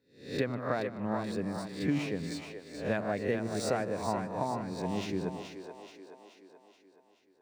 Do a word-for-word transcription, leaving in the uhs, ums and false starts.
democratic norms and institutions that, like, they would decide that Hong Kong is an issue that